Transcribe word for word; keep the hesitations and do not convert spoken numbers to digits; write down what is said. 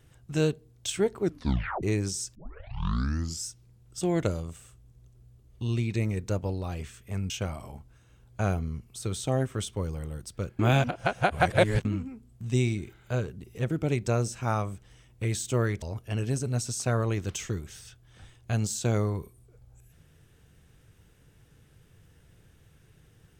The trick with is, is sort of leading a double life in the show. Um, so sorry for spoiler alerts, but the uh, everybody does have a story, and it isn't necessarily the truth. And so